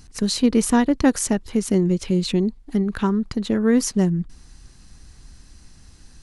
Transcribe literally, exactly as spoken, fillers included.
so she decided to accept his invitation and come to Jerusalem.